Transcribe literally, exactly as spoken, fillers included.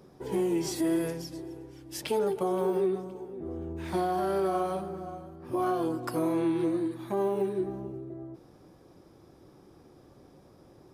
Pieces, skin and bone. Hello, welcome home.